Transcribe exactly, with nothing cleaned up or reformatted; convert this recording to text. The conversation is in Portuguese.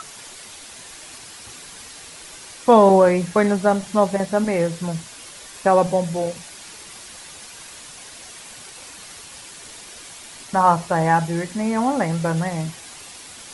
Foi, foi nos anos noventa mesmo que ela bombou. Nossa, é, a Britney é uma lenda, né?